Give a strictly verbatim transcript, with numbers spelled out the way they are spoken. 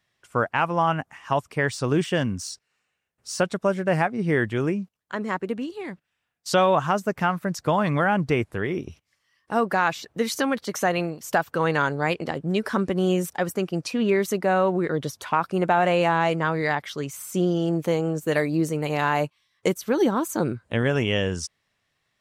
for Avalon Healthcare Solutions. Such a pleasure to have you here, Julie. I'm happy to be here. So how's the conference going? We're on day three. Oh, gosh, there's so much exciting stuff going on, right? New companies. I was thinking two years ago, we were just talking about A I. Now you're actually seeing things that are using A I. It's really awesome. It really is.